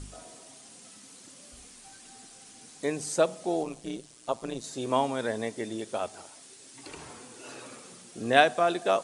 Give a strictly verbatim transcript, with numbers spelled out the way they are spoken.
इन सब को उनकी अपनी सीमाओं में रहने के लिए कहा था। न्यायपालिका